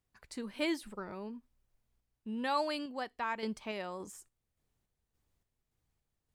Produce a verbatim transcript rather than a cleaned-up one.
to his room, knowing what that entails.